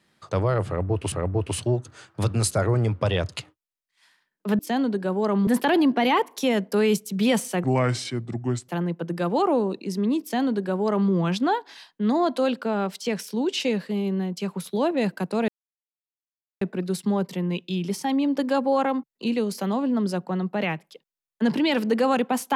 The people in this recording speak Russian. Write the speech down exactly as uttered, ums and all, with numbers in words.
товаров, работу, работу услуг в одностороннем порядке. В цену договором в одностороннем порядке, то есть без согласия другой стороны по договору, изменить цену договора можно, но только в тех случаях и на тех условиях, которые предусмотрены или самим договором, или установленном законом порядке. Например, в договоре поставки